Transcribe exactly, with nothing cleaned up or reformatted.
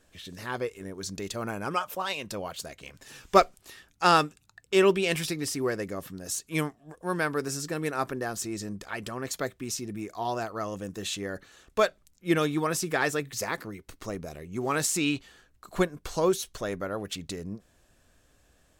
I just didn't have it, and it was in Daytona, and I'm not flying to watch that game. But um, it'll be interesting to see where they go from this. You know, remember, this is going to be an up and down season. I don't expect B C to be all that relevant this year. But, you know, you want to see guys like Zachary play better. You want to see Quentin Close play better, which he didn't.